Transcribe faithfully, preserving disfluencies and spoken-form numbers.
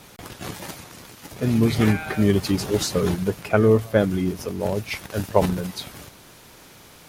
In Muslim communities also, the Kalloor family is a large and prominent.